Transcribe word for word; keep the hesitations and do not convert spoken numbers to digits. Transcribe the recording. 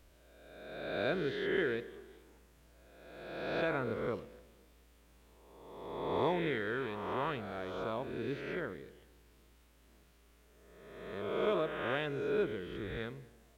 And the spirit sat on the pillar. Go near and join thyself to this chariot. And Philip ran thither to him,